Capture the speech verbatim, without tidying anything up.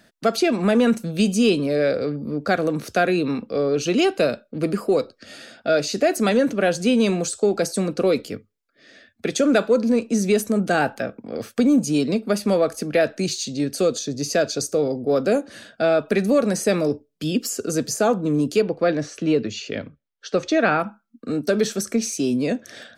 Вообще момент введения Карлом вторым жилета в обиход считается моментом рождения мужского костюма тройки. Причем доподлинно известна дата. В понедельник, восьмого октября тысяча девятьсот шестьдесят шестого года, придворный Сэмюэл Пипс записал в дневнике буквально следующее, что вчера, то бишь воскресенье,